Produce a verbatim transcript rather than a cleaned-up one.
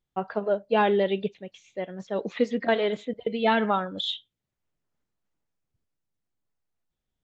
alakalı yerlere gitmek isterim. Mesela Uffizi Galerisi diye bir yer varmış.